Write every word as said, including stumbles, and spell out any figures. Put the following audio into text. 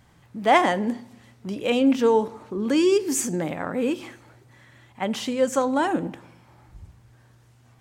Then the angel leaves Mary, and she is alone.